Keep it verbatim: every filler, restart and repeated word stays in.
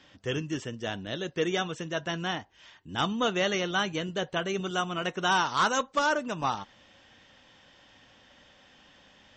தெரிஞ்சு செஞ்சான்னு இல்ல தெரியாம செஞ்சா தானே? நம்ம வேலையெல்லாம் எந்த தடையும் இல்லாம நடக்குதா? அத பாருங்கம்மா.